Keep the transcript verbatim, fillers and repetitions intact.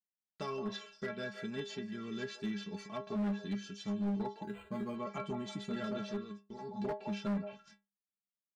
Taal is per definitie dualistisch of atomistisch, het zijn blokjes. Maar atomistisch, ja, dus dat blokjes zijn.